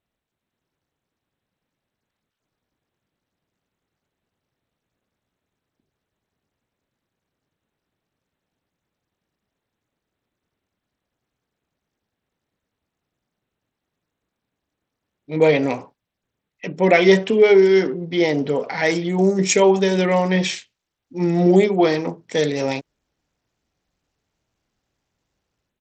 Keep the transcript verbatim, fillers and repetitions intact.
Bueno, eh, por ahí estuve viendo, hay un show de drones muy bueno que le va